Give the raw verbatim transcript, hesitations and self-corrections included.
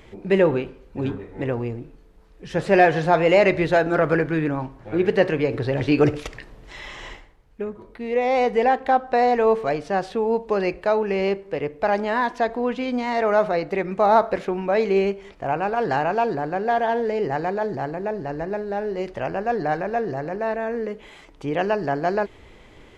Beloué, oui, Beloué, oui. Je, sais, je savais l'air et puis ça ne me rappelait plus du nom. Oui, peut-être bien que c'est la gigonette. Le curé de la cappello fai sa suppo de caulé per pragnazza cuciniero la fai trempà per un baile tra la la la la la la la la la la la la la la la la la la tra la la la la la la la la tira la la la la